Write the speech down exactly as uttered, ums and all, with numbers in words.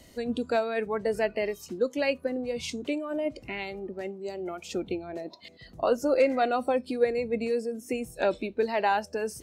Going to cover what does our terrace look like when we are shooting on it and when we are not shooting on it. Also, in one of our Q and A videos, you'll see uh, people had asked us